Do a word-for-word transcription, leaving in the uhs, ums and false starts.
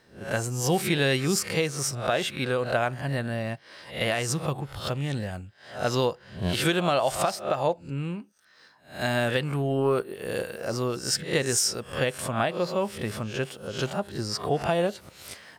Da sind so viele Use Cases und Beispiele und daran kann ja eine A I super gut programmieren lernen. Also ich würde mal auch fast behaupten, äh, wenn du, äh, also es gibt ja das Projekt von Microsoft, von Git, äh, GitHub, dieses Copilot,